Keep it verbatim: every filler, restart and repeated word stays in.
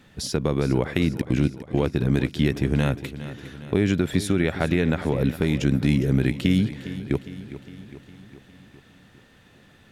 السبب الوحيد وجود القوات الأمريكية هناك. ويوجد في سوريا حاليا نحو ألفي جندي أمريكي